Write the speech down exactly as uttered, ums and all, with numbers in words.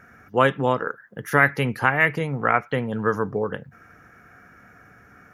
White water, attracting kayaking, rafting and riverboarding.